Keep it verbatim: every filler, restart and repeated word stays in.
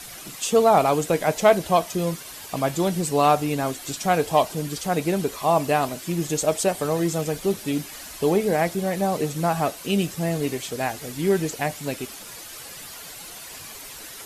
chill out. I was like, I tried to talk to him. Um, I joined his lobby, and I was just trying to talk to him, just trying to get him to calm down. Like, he was just upset for no reason. I was like, look, dude, the way you're acting right now is not how any clan leader should act. Like, you are just acting like a